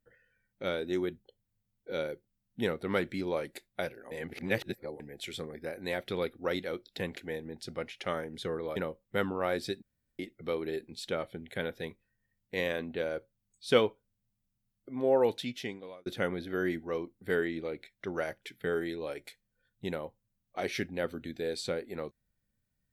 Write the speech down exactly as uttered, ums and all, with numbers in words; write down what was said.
uh, they would, uh, you know, there might be like, I don't know, commandments or something like that. And they have to like write out the Ten Commandments a bunch of times or like, you know, memorize it, about it and stuff and kind of thing. And uh, so moral teaching a lot of the time was very rote, very like direct, very like, you know, I should never do this. I, you know,